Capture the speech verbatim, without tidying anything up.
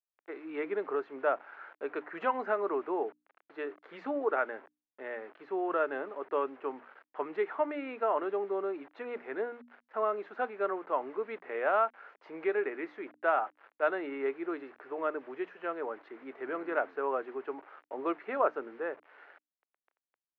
얘기는 그렇습니다. 그러니까 규정상으로도 이제 기소라는 예, 기소라는 어떤 좀 범죄 혐의가 어느 정도는 입증이 되는 상황이 수사기관으로부터 언급이 돼야 징계를 내릴 수 있다라는 이 얘기로 이제 그동안은 무죄 추정의 원칙, 이 대명제를 앞세워가지고 좀 언급을 피해 왔었는데